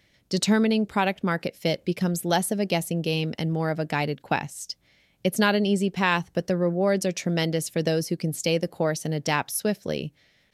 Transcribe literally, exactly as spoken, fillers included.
Determining product market fit becomes less of a guessing game and more of a guided quest. It's not an easy path, but the rewards are tremendous for those who can stay the course and adapt swiftly.